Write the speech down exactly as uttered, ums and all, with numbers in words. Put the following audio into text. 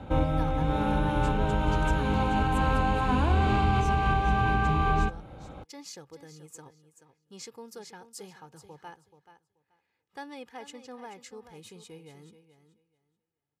真舍不得你走，你是工作上最好的伙伴。单位派春生外出培训学员。